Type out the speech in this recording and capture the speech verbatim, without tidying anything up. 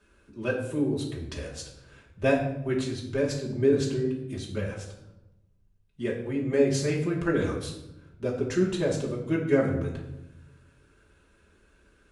Let fools contest. That which is best administered is best. Yet we may safely pronounce that the true test of a good government